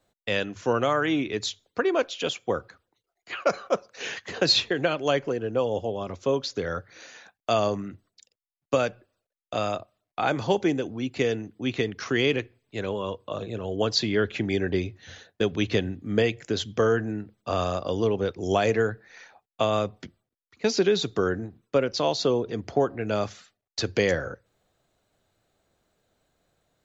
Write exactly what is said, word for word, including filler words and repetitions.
And for an R E, it's pretty much just work because you're not likely to know a whole lot of folks there. Um, but uh, I'm hoping that we can we can create a you know a, a you know once a year community that we can make this burden uh, a little bit lighter uh, because it is a burden, but it's also important enough to bear.